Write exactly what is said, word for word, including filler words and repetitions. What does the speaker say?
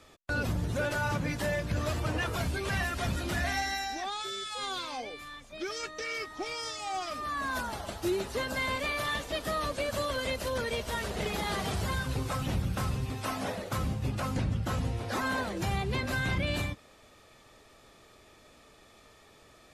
जरा भी देख अपने बस में बस में। Wow beautiful. पीछे मेरे आशिकों की पूरी पूरी कंट्री आ रही। हाँ मैंने मारी।